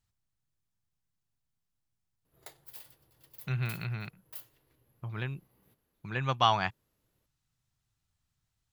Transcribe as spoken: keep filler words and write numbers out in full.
อือฮึๆผมเล่นผมเล่นเบาๆไง